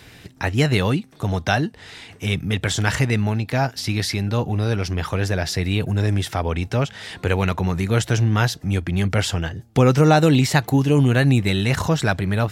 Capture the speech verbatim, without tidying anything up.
A día de hoy, como tal, eh, el personaje de Mónica sigue siendo uno de los mejores de la serie, uno de mis favoritos, pero bueno, como digo, esto es más mi opinión personal. Por otro lado, Lisa Kudrow no era ni de lejos la primera